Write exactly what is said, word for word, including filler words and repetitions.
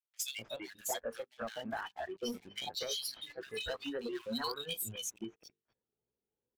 Si è stata soprafondata, ritenute invece, per le proprie delle fenomeni in essi